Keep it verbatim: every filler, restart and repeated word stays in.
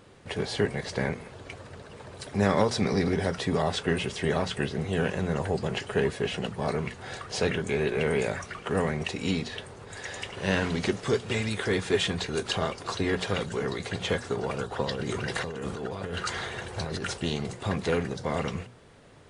to a certain extent. Now, ultimately, we'd have two Oscars or three Oscars in here, and then a whole bunch of crayfish in a bottom segregated area growing to eat. And we could put baby crayfish into the top clear tub where we can check the water quality and the color of the water as it's being pumped out of the bottom.